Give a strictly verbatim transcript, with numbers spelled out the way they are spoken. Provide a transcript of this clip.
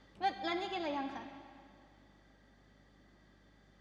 แล้วนี่กินอะไรยังคะ